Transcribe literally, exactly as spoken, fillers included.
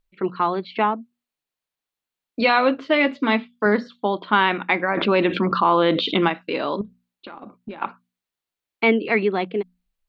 from college job? Yeah, I would say it's my first full-time. I graduated from college in my field job. Yeah. And are you liking it?